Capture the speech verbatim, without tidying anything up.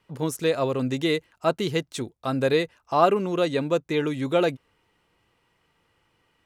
ಭೋಂಸ್ಲೆ ಅವರೊಂದಿಗೆ ಅತಿ ಹೆಚ್ಚು ಅಂದರೆ ಆರುನೂರ ಎಂಬತ್ತೇಳು ಯುಗಳ